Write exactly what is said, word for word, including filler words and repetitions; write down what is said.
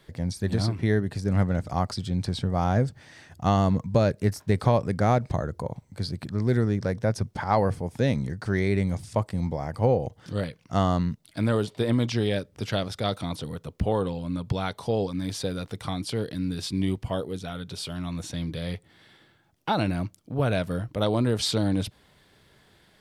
They disappear yeah. because they don't have enough oxygen to survive. Um, but it's they call it the God particle because it, literally, like, that's a powerful thing. You're creating a fucking black hole. Right. Um, and there was the imagery at the Travis Scott concert with the portal and the black hole, and they said that the concert and this new part was out of CERN on the same day. I don't know. Whatever. But I wonder if CERN is...